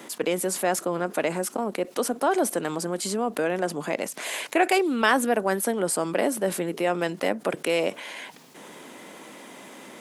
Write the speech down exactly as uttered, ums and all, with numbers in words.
experiencias feas con una pareja es como que, o sea, todos los tenemos y muchísimo peor en las mujeres. Creo que hay más vergüenza en los hombres, definitivamente, porque